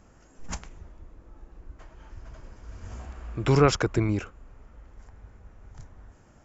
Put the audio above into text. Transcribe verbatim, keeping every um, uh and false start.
дурашка ты мир